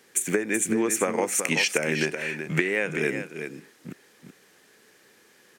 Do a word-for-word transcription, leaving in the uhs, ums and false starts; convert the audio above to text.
wenn es nur Swarovski-Steine wären.